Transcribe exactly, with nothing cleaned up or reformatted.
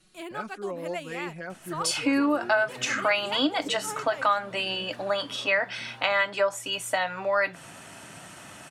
Two of training. Just click on the link here and you'll see some more